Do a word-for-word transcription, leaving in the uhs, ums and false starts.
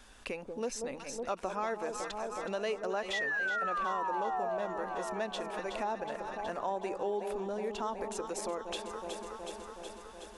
listenings of the harvest and the late election, and of how the local member is mentioned for the cabinet, and all the old familiar topics of the sort.